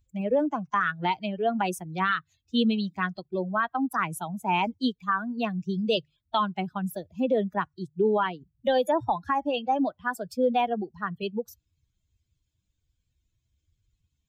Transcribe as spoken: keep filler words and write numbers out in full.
ในเรื่องต่างๆและในเรื่องใบสัญญาที่ไม่มีการตกลงว่าต้องจ่าย สองแสน อีกทั้งยังทิ้งเด็กตอนไปคอนเสิร์ตให้เดินกลับอีกด้วยโดยเจ้าของค่ายเพลงได้หมดท่าสดชื่นได้ระบุผ่าน Facebook